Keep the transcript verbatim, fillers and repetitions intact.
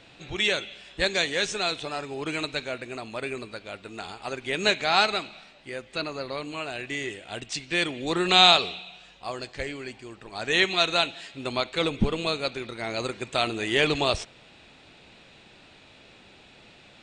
புரியாது. ஏங்க இயேசுநாதர் சொன்னாருங்க, ஒரு கணத்தை காட்டுங்க நான் மறுகணத்தை காட்டுன்னா அதற்கு என்ன காரணம்? எத்தனை தடவை அடி அடிச்சுக்கிட்டே ஒரு நாள் அவனை கை ஒழிக்க விட்டுரும். அதே மாதிரிதான் இந்த மக்களும் பொறுமை காத்துக்கிட்டு இருக்காங்க. அதற்கு தான் இந்த ஏழு மாசம்